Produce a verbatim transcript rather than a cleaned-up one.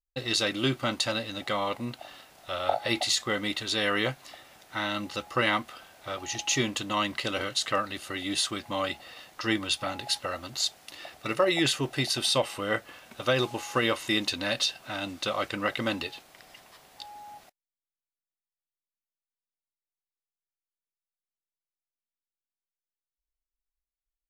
is a loop antenna in the garden, uh, eighty square meters area, and the preamp uh, which is tuned to nine kilohertz currently for use with my Dreamers band experiments. But a very useful piece of software, available free off the internet, and uh, I can recommend it.